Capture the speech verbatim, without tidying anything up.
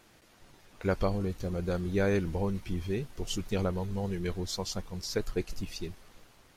La parole est à Madame Yaël Braun-Pivet, pour soutenir l'amendement numéro cent cinquante-sept rectifié.